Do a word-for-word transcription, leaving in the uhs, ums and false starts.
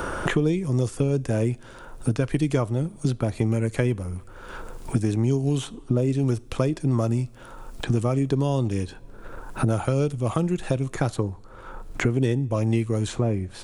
Actually, on the third day, the Deputy Governor was back in Maracaibo, with his mules laden with plate and money to the value demanded, and a herd of a hundred head of cattle driven in by Negro slaves.